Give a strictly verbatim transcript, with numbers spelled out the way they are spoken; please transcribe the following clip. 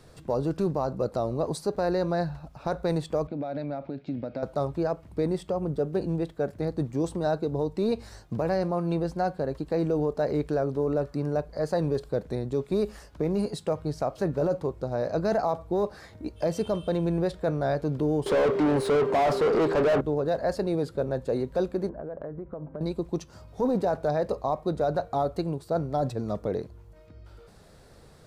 Positive बात बताऊंगा। उससे पहले मैं हर पेनी स्टॉक के बारे में आपको एक चीज़ बताता हूं कि आप पेनी स्टॉक में जब भी इन्वेस्ट करते हैं तो जोश में आके बहुत ही बड़ा अमाउंट निवेश ना करें, कि कई लोग होता है एक लाख दो लाख तीन लाख ऐसा इन्वेस्ट करते हैं, जो कि पेनी स्टॉक के हिसाब से गलत होता है। अगर आपको ऐसी कंपनी में इन्वेस्ट करना है तो दो सौ तीन सौ पाँच सौ एक हज़ार दो हज़ार ऐसे निवेश करना चाहिए। कल के दिन अगर ऐसी कंपनी को कुछ हो भी जाता है तो आपको ज़्यादा आर्थिक नुकसान ना झेलना पड़े।